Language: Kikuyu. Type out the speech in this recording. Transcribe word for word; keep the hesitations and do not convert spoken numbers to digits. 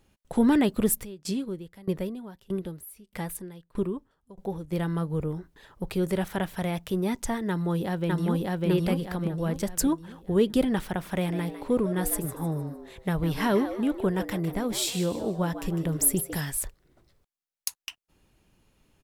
Kuma Naikuru stage gũthiĩ kanitha-inĩ wa Kingdom Seekers Naikuru ũkũhũthĩra magũrũ. Ũkĩhũthĩra barabara ya Kenyatta na Moi Avenue nĩ ndagĩka mũgwanja tu wĩingĩre na barabara ya Nakuru Nursing Home. Na wĩ hau nĩ ũkuona kanitha ũcio wa Kingdom Seekers.